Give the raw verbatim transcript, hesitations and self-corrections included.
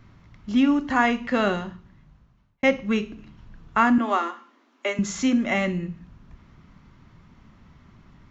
Liu Thai Ker, Hedwig Anuar and Sim Ann.